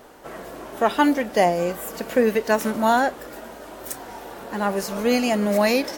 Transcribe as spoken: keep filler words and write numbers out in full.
for a hundred days to prove it doesn't work. And I was really annoyed